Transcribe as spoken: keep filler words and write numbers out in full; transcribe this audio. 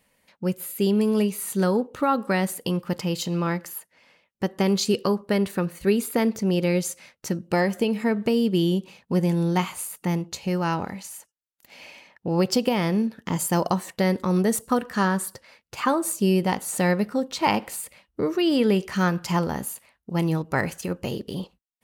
with seemingly slow progress in quotation marks. But then she opened from three centimeters to birthing her baby within less than two hours. Which again, as so often on this podcast, tells you that cervical checks really can't tell us when you'll birth your baby.